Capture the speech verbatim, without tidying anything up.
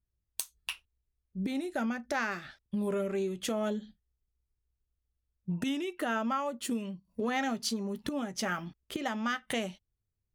Binika matar ngute oryeo col, binika ma ocung wene ocimo tung acam ki lamake.